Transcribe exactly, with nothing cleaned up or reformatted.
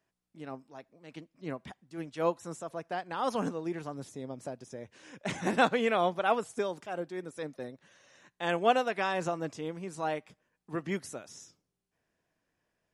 you know, like making, you know, p- doing jokes and stuff like that. And I was one of the leaders on this team, I'm sad to say. You know, but I was still kind of doing the same thing. And one of the guys on the team, he's like, rebukes us.